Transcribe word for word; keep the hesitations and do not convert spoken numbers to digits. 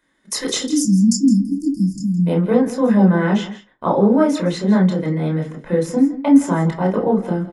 Remembrance or homage are always written under the name of the person and signed by the author.